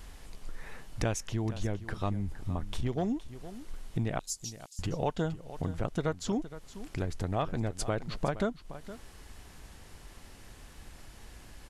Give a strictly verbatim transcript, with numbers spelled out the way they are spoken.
Das Geodiagramm Markierung. In der ersten die Orte und Werte dazu. Gleich danach in der zweiten Spalte